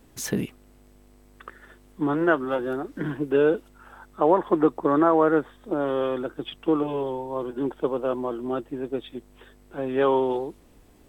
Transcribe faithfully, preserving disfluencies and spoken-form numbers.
سوي من عبد الله جان د اول خو د کورونا وایرس لکه چې ټول اوریدونکو ته به دا معلومات دي ځکه چې یو